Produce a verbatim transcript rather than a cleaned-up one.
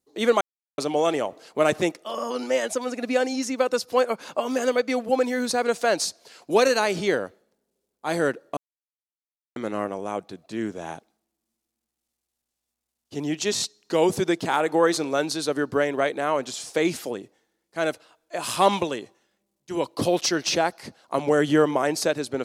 Even my as a millennial, when I think, oh man, someone's going to be uneasy about this point, or oh man, there might be a woman here who's having an offense. What did I hear? I heard, oh, women aren't allowed to do that. Can you just go through the categories and lenses of your brain right now and just faithfully, kind of humbly do a culture check on where your mindset has been